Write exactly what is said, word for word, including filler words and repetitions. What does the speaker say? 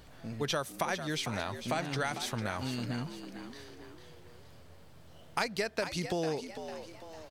mm-hmm. which are five which years are from five now, years five from drafts from now. Mm-hmm. I get that people